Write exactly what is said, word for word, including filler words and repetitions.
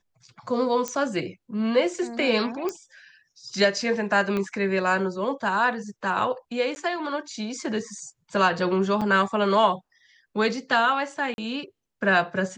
Como vamos fazer? Nesses Uhum. tempos, já tinha tentado me inscrever lá nos voluntários e tal, e aí saiu uma notícia desses, sei lá, de algum jornal falando, ó, o edital vai sair para para